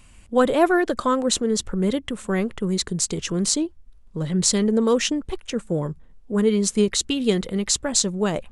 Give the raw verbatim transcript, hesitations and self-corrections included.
Whatever the congressman is permitted to frank to his constituency, let him send in the motion picture form when it is the expedient and expressive way.